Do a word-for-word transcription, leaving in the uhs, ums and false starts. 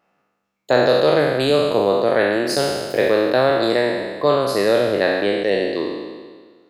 Tanto Torres Río como Torre Nilsson frecuentaban y eran conocedores del ambiente del tour.